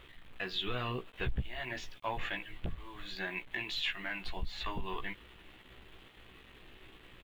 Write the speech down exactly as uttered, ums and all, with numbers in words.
As well, the pianist often improves an instrumental solo in